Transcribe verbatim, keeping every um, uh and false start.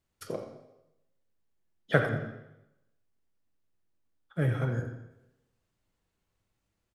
ですか？ ひゃく？ はいはい。